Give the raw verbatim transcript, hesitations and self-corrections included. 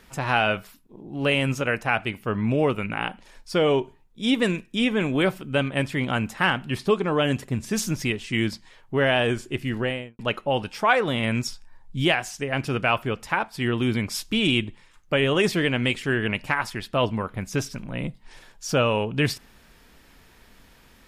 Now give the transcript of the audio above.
to have lands that are tapping for more than that. So even even with them entering untapped, you're still going to run into consistency issues. Whereas if you ran like all the tri-lands, yes, they enter the battlefield tapped, so you're losing speed, but at least you're going to make sure you're going to cast your spells more consistently. So there's